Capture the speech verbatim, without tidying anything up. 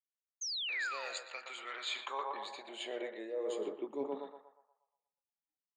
Ez da estatus bereziko instituziorik gehiago sortuko?